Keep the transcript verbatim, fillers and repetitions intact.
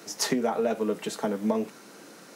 to that level of just kind of monk.